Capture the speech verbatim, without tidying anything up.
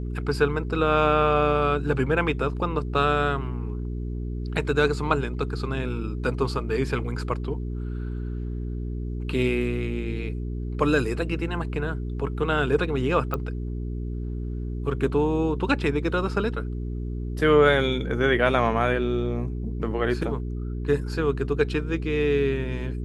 Especialmente la, la primera mitad cuando está mm, este tema que son más lentos, que son el Ten Thousand Days y el Wings Part dos. Que por la letra que tiene más que nada, porque una letra que me llega bastante. Porque tú, tú cachai de qué trata esa letra. Sí, el, es dedicada a la mamá del, del vocalista. Sí, que, sí, porque tú cachai de que